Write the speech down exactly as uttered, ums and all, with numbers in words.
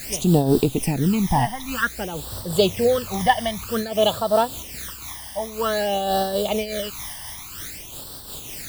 to know if it's had an impact. هل يعطلوا الزيتون ودائما تكون نظرة خضراء أو يعني